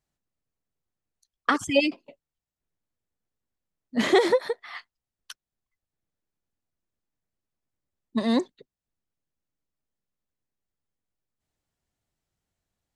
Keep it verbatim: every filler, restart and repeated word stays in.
Asik. Mhm.